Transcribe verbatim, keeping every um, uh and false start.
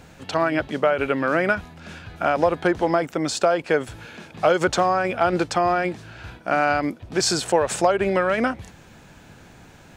Tying up your boat at a marina. Uh, a lot of people make the mistake of over-tying, under-tying. Um, this is for a floating marina.